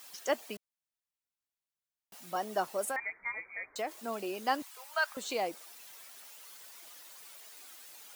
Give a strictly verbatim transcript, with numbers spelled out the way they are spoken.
ಬಂದ ಹೊಸ ಚೆಫ್ ನೋಡಿ ನಂಗೆ ತುಂಬಾ ಖುಷಿ ಆಯ್ತು.